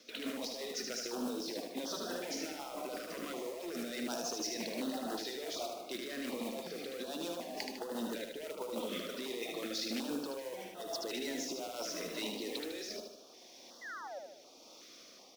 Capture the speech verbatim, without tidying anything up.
Aquí en Buenos Aires es la segunda edición. Y nosotros tenemos una plataforma global donde hay más de seiscientos mil cambuceros que quedan en contacto todo el año, pueden interactuar, pueden compartir conocimiento, experiencias, este, inquietudes.